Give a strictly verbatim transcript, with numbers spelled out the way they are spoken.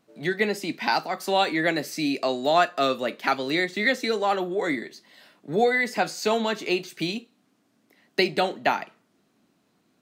you're going to see Pathlocks a lot. You're going to see a lot of, like, Cavaliers. You're going to see a lot of Warriors. Warriors have so much H P, they don't die.